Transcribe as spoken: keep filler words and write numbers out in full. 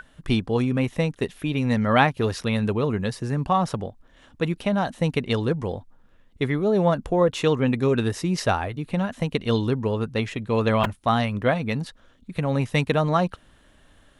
people, you may think that feeding them miraculously in the wilderness is impossible, but you cannot think it illiberal. If you really want poor children to go to the seaside, you cannot think it illiberal that they should go there on flying dragons. You can only think it unlikely.